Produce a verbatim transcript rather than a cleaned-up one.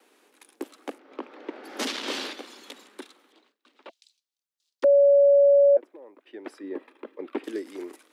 Jetzt mal ein P M C und kille ihn.